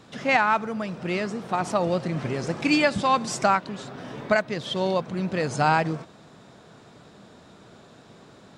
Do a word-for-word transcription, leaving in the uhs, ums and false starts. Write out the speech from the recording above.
Reabra uma empresa e faça outra empresa. Cria só obstáculos para a pessoa, para o empresário.